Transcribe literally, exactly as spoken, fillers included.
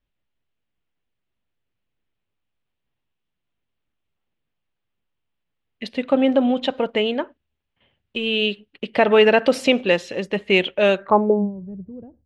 Estoy comiendo mucha proteína y, y carbohidratos simples, es decir, eh, como verduras.